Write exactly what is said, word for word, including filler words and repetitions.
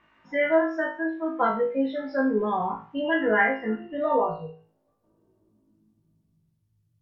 Several successful publications on law, human rights, and philology.